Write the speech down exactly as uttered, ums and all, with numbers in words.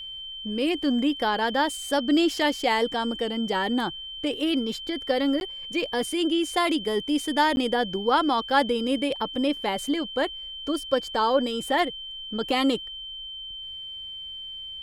में तुं'दी कारा दा सभनें शा शैल कम्म करन जा 'रना आं ते एह् निश्चत करङ जे असें गी साढ़ी गलती सधारने दा दूआ मौका देने दे अपने फैसले उप्पर तुस पछताओ नेईं, सर! मैकेनिक